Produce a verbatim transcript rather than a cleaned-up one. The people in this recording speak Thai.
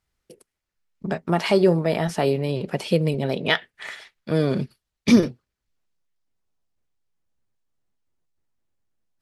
แบบมัธยมไปอาศัยอยู่ในประเทศหนึ่งอะไรเงี้ยอืม